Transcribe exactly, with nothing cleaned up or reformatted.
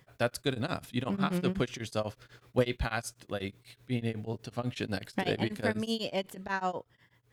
that's good enough. You don't mm-hmm. have to push yourself way past like being able to function next right. day. Because... And for me, it's about